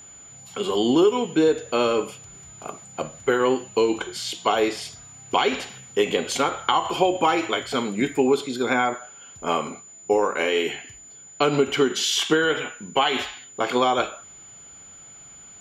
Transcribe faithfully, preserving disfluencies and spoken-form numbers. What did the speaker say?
There's a little bit of uh, a barrel oak spice bite. Again, it's not alcohol bite like some youthful whiskey is going to have, um, or a unmatured spirit bite like a lot of